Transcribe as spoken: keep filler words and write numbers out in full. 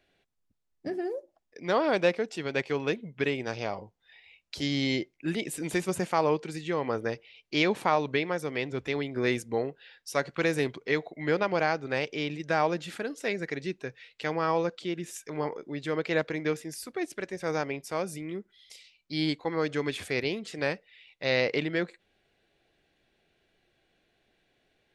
Uhum. Não é uma ideia que eu tive, é uma ideia que eu lembrei, na real. Que, li- não sei se você fala outros idiomas, né? Eu falo bem mais ou menos, eu tenho um inglês bom, só que, por exemplo, eu, o meu namorado, né, ele dá aula de francês, acredita? Que é uma aula que ele, uma, um idioma que ele aprendeu, assim, super despretensiosamente sozinho, e como é um idioma diferente, né, é, ele meio que